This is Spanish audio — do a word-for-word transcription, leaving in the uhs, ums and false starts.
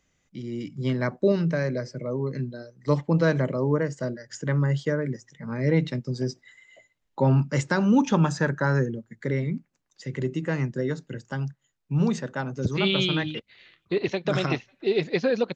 Y, y en la punta de la cerradura, en las dos puntas de la herradura está la extrema izquierda y la extrema derecha. Entonces, con- están mucho más cerca de lo que creen, se critican entre ellos, pero están muy cercanos. Entonces, una persona Sí, que, e- exactamente. ajá, Es- es- eso es lo que